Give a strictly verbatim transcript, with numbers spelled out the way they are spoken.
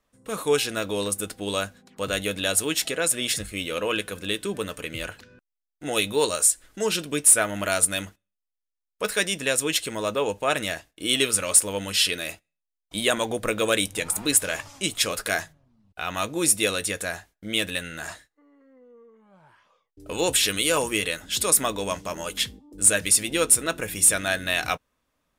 похожий на голос Дэдпула, подойдет для озвучки различных видеороликов для ютуба, например. Мой голос может быть самым разным. Подходить для озвучки молодого парня или взрослого мужчины. Я могу проговорить текст быстро и четко, а могу сделать это медленно. В общем, я уверен, что смогу вам помочь. Запись ведется на профессиональное об...